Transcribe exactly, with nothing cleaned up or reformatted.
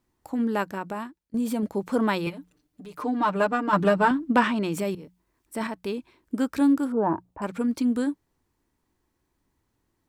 खमला गाबआ निजोमखौ फोरमायो, बिखौ माब्लाबा माब्लाबा बाहायनाय जायो, जाहाते गोख्रों गोहोआ फारफ्रोमथिंबो